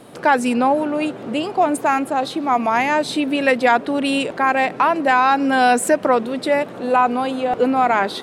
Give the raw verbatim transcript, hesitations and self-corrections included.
Cazinoului din Constanța și Mamaia și vilegiaturii care an de an se produce la noi în oraș.